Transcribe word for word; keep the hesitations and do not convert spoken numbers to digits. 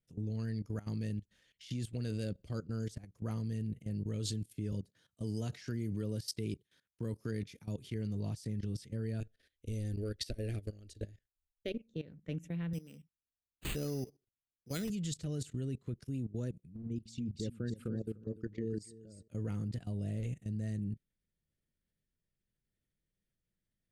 Lauren Grauman. She's one of the partners at Grauman and Rosenfield, a luxury real estate brokerage out here in the Los Angeles area. And we're excited to have her on today. Thank you. Thanks for having me. So why don't you just tell us really quickly what makes you different from other brokerages uh, around L A, and then